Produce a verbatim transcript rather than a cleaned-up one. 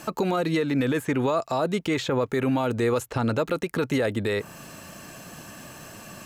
ಕನ್ಯಾಕುಮಾರಿಯಲ್ಲಿ ನೆಲೆಸಿರುವ ಆದಿಕೇಶವ ಪೆರುಮಾಳ್ ದೇವಸ್ಥಾನದ ಪ್ರತಿಕೃತಿಯಾಗಿದೆ.